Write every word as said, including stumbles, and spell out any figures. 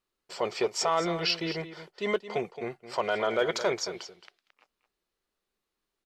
von vier Zahlen geschrieben, die mit Punkten voneinander getrennt sind.